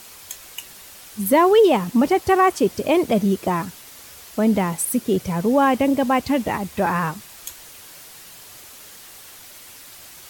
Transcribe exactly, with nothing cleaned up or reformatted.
Zawiya matattara ce ta 'yan ɗariƙa wanda suke taruwa don gabatar da addu'a.